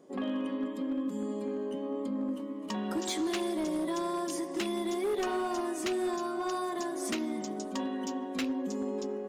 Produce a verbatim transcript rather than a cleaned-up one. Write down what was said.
कुछ मेरे राज तेरे राज आवारा से